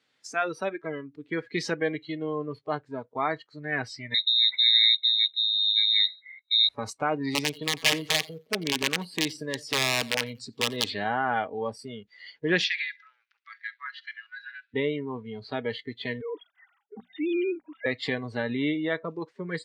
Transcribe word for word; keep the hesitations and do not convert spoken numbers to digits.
Sabe, sabe, cara, porque eu fiquei sabendo que no, nos parques aquáticos, né, assim, né? Afastados, dizem que não podem entrar com comida. Eu não sei se, né, se é bom a gente se planejar, ou assim. Eu já cheguei pro, pro parque aquático, né, mas era bem novinho, sabe? Acho que eu tinha sete anos ali e acabou que foi uma